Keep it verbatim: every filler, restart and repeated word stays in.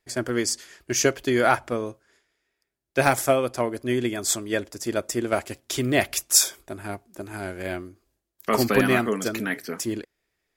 Exempelvis, nu köpte ju Apple det här företaget nyligen som hjälpte till att tillverka Kinect. Den här, den här eh, komponenten Kinect, till